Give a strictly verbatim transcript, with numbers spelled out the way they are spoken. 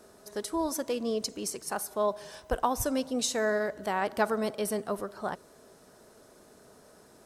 the tools that they need to be successful, but also making sure that government isn't over-collecting.